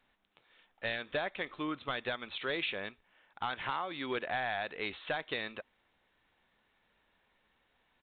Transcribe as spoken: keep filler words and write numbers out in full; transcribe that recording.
And that concludes my demonstration on how you would add a second